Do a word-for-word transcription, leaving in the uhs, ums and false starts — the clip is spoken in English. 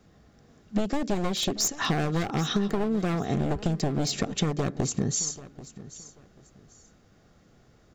Bigger dealerships, however, are hunkering down and looking to restructure their business.